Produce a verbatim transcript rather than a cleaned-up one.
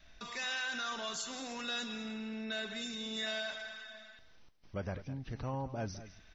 و در این کتاب از